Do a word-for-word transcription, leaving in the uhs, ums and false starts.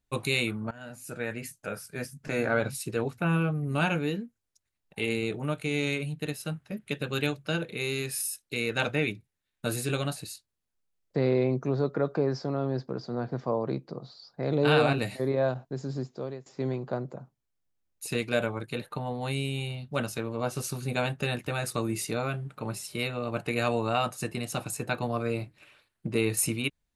Ok, más realistas. Este, a ver, si te gusta Marvel, eh, uno que es interesante, que te podría gustar, es eh, Daredevil. No sé si lo conoces. Eh, incluso creo que es uno de mis personajes favoritos. He Ah, leído la vale. mayoría de sus historias, sí me encanta. Sí, claro, porque él es como muy, bueno, se basa únicamente en el tema de su audición, como es ciego, aparte que es abogado, entonces tiene esa faceta como de, de civil.